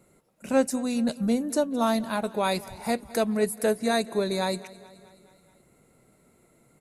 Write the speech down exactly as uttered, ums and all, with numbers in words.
Rydw i'n mynd ymlaen â'r gwaith heb gymryd dyddiau gwyliau.